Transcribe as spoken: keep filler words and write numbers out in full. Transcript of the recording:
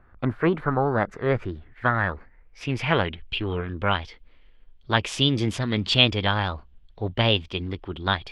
and freed from all that's earthy, vile, seems hallowed, pure and bright, like scenes in some enchanted isle, or bathed in liquid light.